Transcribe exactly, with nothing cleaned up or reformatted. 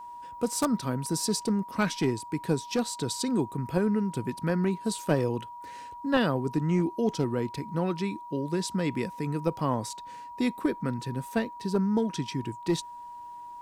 But sometimes the system crashes because just a single component of its memory has failed. Now, with the new auto-RAID technology, all this may be a thing of the past. The equipment, in effect, is a multitude of disks